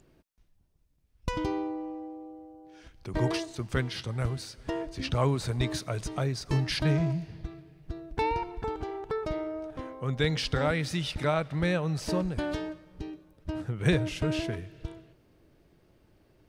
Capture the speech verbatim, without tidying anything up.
Du guckst zum Fenster hinaus, siehst draußen nix als Eis und Schnee. Und denkst dreißig Grad mehr und Sonne, wär schon schön.